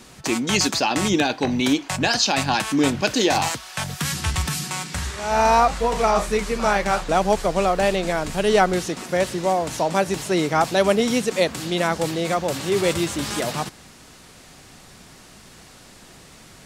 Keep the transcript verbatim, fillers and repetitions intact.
ถึงยี่สิบสามมีนาคมนี้ณชายหาดเมืองพัทยาครับพวกเราซิกที่มายครับแล้วพบกับพวกเราได้ในงานพัทยามิวสิกเฟสติวัลสองพันสิบสี่ครับในวันที่ยี่สิบเอ็ดมีนาคมนี้ครับผมที่เวทีสีเขียวครับ